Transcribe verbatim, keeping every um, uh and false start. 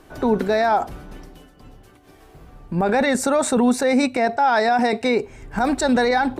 टूट गया। मगर इसरो शुरू से ही कहता आया है कि हम चंद्रयान